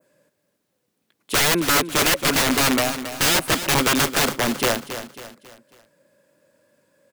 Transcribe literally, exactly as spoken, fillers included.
ਚੈਨ ਦੇ ਚਿਹਰੇ ਉਡਾਉਂਦਾ ਮੈਂ ਸੱਤਾਂ ਵੇਲੇ ਘਰ ਪਹੁੰਚਿਆ।